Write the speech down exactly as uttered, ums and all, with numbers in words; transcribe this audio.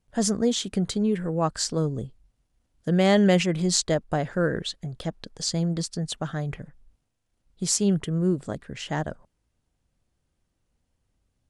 Presently she continued her walk slowly. The man measured his step by hers and kept at the same distance behind her. He seemed to move like her shadow.